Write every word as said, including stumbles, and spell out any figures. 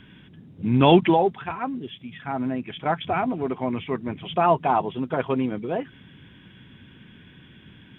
noodloop gaan. Dus die gaan in één keer strak staan. Dan worden gewoon een soort van staalkabels en dan kan je gewoon niet meer bewegen.